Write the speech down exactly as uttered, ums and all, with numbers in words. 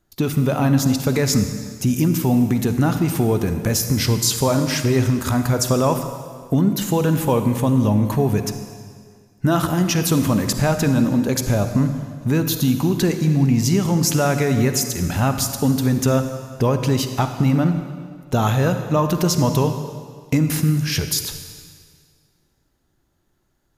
Dürfen wir eines nicht vergessen: Die Impfung bietet nach wie vor den besten Schutz vor einem schweren Krankheitsverlauf und vor den Folgen von Long-Covid. Nach Einschätzung von Expertinnen und Experten wird die gute Immunisierungslage jetzt im Herbst und Winter deutlich abnehmen. Daher lautet das Motto: Impfen schützt.